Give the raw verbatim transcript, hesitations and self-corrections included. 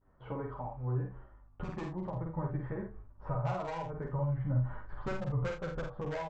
sur l'écran, vous voyez. Toutes les boucles en fait qui ont été créées, ça n'a rien à voir en fait avec le rendu final. C'est pour ça qu'on ne peut pas s'apercevoir